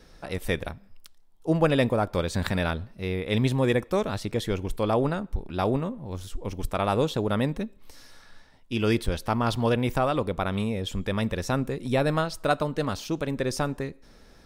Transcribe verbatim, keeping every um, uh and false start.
etcétera. Un buen elenco de actores en general. Eh, el mismo director, así que si os gustó la una, pues la uno, os, os gustará la dos seguramente. Y lo dicho, está más modernizada, lo que para mí es un tema interesante. Y además trata un tema súper interesante